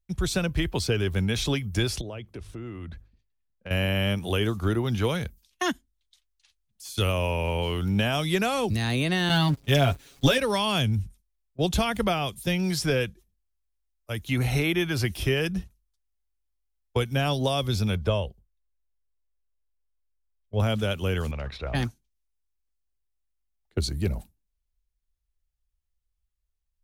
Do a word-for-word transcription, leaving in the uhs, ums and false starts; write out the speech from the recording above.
percent of people say they've initially disliked a food and later grew to enjoy it. Huh. So now you know. Now you know. Yeah. Later on, we'll talk about things that like you hated as a kid, but now love as an adult. We'll have that later in the next hour. Okay. Because, you know,